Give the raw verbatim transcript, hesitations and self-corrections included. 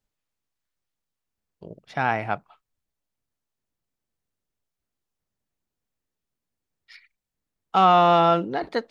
โอ้ใช่ครับเอ่อน่าจะ